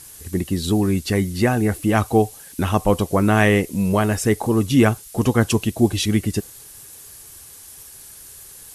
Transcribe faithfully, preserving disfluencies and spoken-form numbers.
kipindi kizuri cha Ijali Afya Yako, na hapa utakuwa naye mwana saikolojia kutoka Chuo Kikuu Kishiriki cha